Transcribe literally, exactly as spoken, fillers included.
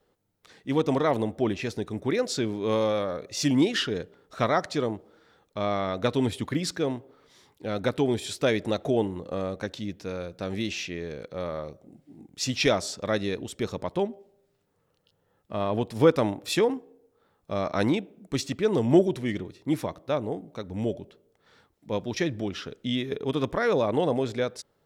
И в этом равном поле честной конкуренции э, сильнейшие характером, э, готовностью к рискам, э, готовностью ставить на кон э, какие-то там вещи э, сейчас ради успеха потом. Э, вот в этом всем э, они постепенно могут выигрывать. Не факт, да, но как бы могут получать больше. И вот это правило, оно, на мой взгляд,